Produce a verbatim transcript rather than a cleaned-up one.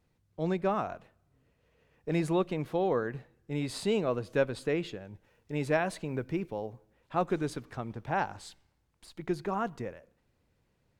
Only God. And he's looking forward, and he's seeing all this devastation, and he's asking the people, how could this have come to pass? It's because God did it.